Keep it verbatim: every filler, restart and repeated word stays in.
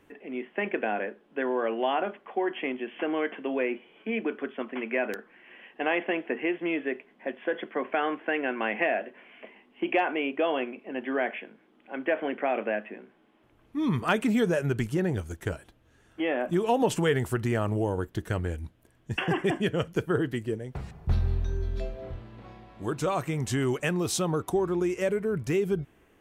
and you think about it, there were a lot of chord changes similar to the way he would put something together. And I think that his music had such a profound thing on my head, he got me going in a direction. I'm definitely proud of that tune. Hmm, I can hear that in the beginning of the cut. Yeah. You're almost waiting for Dionne Warwick to come in, you know, at the very beginning. We're talking to Endless Summer Quarterly editor David